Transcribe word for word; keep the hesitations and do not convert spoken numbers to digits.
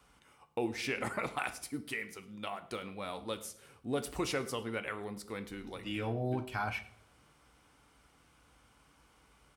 oh shit, our last two games have not done well. Let's let's push out something that everyone's going to like. The old cash.